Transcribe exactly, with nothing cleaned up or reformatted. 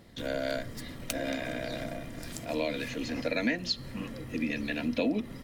Eh, eh, a l'hora de fer els enterraments, evidentment amb taüt,